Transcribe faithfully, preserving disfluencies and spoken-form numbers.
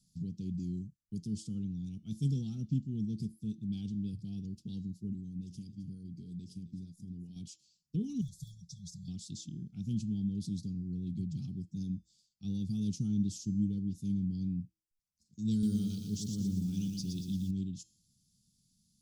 what they do with their starting lineup. I think a lot of people would look at the, the Magic and be like, oh, they're twelve and forty-one. They can't be very good. They can't be that fun to watch. They're one of my favorite teams to watch this year. I think Jamal Mosley's done a really good job with them. I love how they try and distribute everything among their, uh, their starting lineup to evenly distribute.